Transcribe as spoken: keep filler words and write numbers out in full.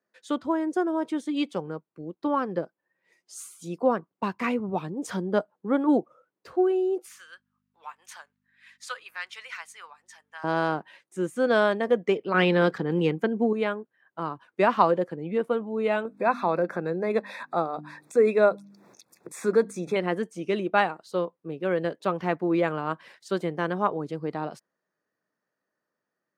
所以拖延症的话，就是一种呢不断的习惯把该完成的任务推迟完成，所以 eventually 还是有完成的，呃，只是呢那个 deadline 呢可能年份不一样啊、呃，比较好的可能月份不一样，比较好的可能那个呃这一个迟个几天还是几个礼拜啊，说、so, 每个人的状态不一样了啊。说简单的话，我已经回答了。